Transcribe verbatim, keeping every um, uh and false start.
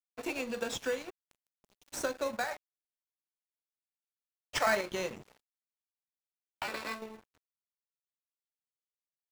into the stream, circle back, try again.